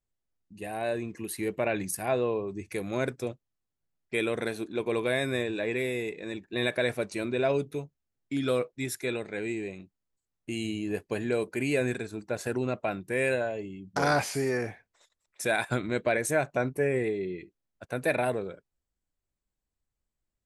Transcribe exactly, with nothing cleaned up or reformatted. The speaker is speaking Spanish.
ya inclusive paralizado, disque muerto, que lo, resu- lo colocan en el aire, en el- en la calefacción del auto y lo que lo reviven. Y después lo crían y resulta ser una pantera y bueno, Así es. o sea, me parece bastante, bastante raro, ¿verdad?